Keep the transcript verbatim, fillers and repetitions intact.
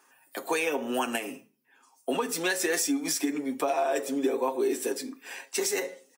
Equire one nine. Omo timi ase ase whiskey ni bi pa timi de akwa ko estatu. Che se